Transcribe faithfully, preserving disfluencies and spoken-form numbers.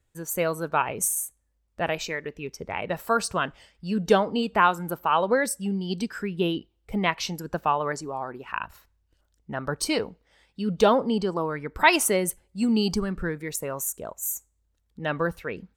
of sales advice that I shared with you today. The first one, you don't need thousands of followers. You need to create connections with the followers you already have. Number two, you don't need to lower your prices. You need to improve your sales skills. Number three,